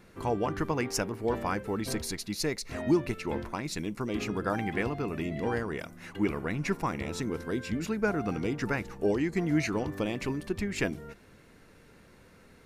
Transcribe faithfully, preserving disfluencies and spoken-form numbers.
Call one eight eight eight, seven four five, four six six six. We'll get your price and information regarding availability in your area. We'll arrange your financing with rates usually better than the major banks, or you can use your own financial institution.